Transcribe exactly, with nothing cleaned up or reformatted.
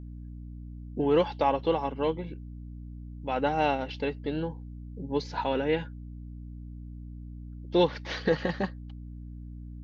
ورحت على طول على الراجل. بعدها اشتريت منه وببص حواليا تهت.